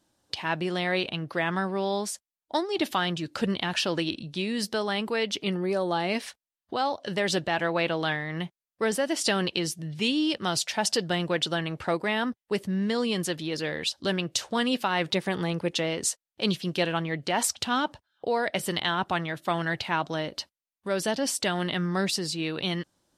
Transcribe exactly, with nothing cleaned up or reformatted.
vocabulary and grammar rules, only to find you couldn't actually use the language in real life? Well, there's a better way to learn. Rosetta Stone is the most trusted language learning program with millions of users learning twenty-five different languages, and you can get it on your desktop or as an app on your phone or tablet. Rosetta Stone immerses you in